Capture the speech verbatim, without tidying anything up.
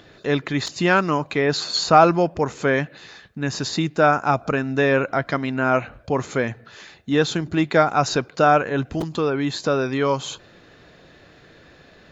El cristiano que es salvo por fe necesita aprender a caminar por fe. Y eso implica aceptar el punto de vista de Dios